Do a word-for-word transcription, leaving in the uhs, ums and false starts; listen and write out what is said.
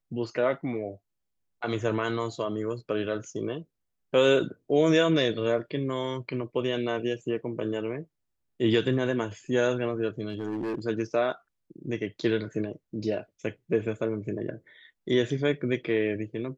buscaba como a mis hermanos o amigos para ir al cine. Pero hubo un día donde en real que no, que no podía nadie así acompañarme. Y yo tenía demasiadas ganas de ir al cine. Yo, yo- o sea, yo estaba de que quiero ir al cine ya. O sea, deseo estar en el cine ya. Y así fue de que dije, no,